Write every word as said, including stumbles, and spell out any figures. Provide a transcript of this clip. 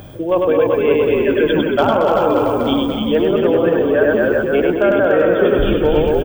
Cuba fue el resultado y, y él lo que decía, él está a través de su equipo